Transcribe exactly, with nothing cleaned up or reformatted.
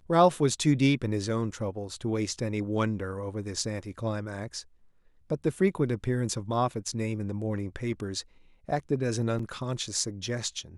Ralph was too deep in his own troubles to waste any wonder over this anticlimax, but the frequent appearance of Moffat's name in the morning papers acted as an unconscious suggestion